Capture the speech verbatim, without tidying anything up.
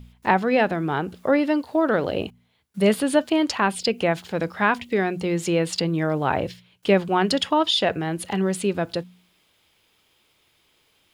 every other month, or even quarterly. This is a fantastic gift for the craft beer enthusiast in your life. Give one to twelve shipments and receive up to